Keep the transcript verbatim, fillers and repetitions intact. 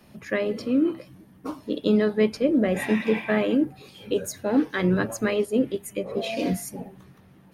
writing, he innovated by simplifying its form and maximizing its efficiency.